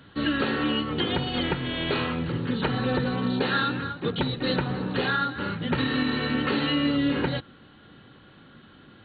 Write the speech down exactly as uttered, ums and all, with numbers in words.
We'll keep it